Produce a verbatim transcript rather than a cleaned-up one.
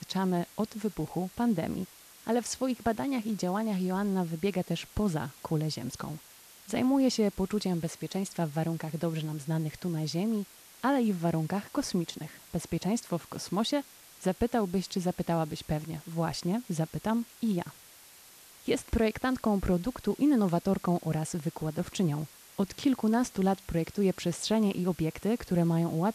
odliczamy od wybuchu pandemii. Ale w swoich badaniach i działaniach Joanna wybiega też poza kulę ziemską. Zajmuje się poczuciem bezpieczeństwa w warunkach dobrze nam znanych tu na Ziemi, ale i w warunkach kosmicznych. Bezpieczeństwo w kosmosie? Zapytałbyś, czy zapytałabyś pewnie. Właśnie, zapytam i ja. Jest projektantką produktu, innowatorką oraz wykładowczynią. Od kilkunastu lat projektuje przestrzenie i obiekty, które mają ułatwić